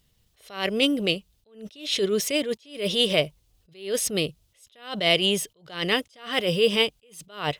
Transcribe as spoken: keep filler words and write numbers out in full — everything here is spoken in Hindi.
फ़ार्मिंग में उनकी शुरू से रुचि रही है, वे उसमें स्ट्रॉबेरीज़ उगाना चाह रहे हैं इस बार।